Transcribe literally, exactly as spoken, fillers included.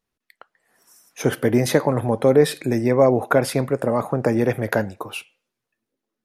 Su experiencia con los motores le lleva a buscar siempre trabajo en talleres mecánicos.